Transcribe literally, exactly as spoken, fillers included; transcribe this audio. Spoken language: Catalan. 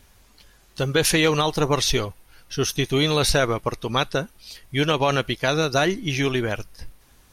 També feia una altra versió, substituint la ceba per tomata i una bona picada d'all i julivert.